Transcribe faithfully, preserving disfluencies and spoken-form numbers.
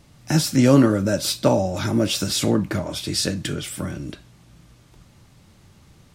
"Ask the owner of that stall how much the sword cost," he said to his friend.